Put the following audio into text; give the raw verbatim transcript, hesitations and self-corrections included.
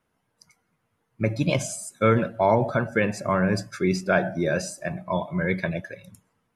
McGuinness earned All-Conference honors three straight years and All-American acclaim.